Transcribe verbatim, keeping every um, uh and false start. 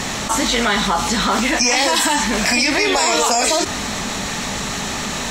Sausage in my hot dog. Yes. Could you be my sausage?